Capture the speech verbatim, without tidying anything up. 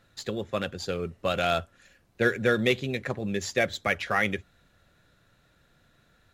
Still a fun episode, but uh, they're they're making a couple missteps by trying to